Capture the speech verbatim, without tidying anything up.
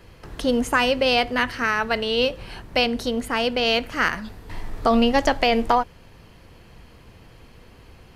king size bed นะคะวันนี้เป็น king size bed ค่ะตรงนี้ก็จะเป็นโต๊ะ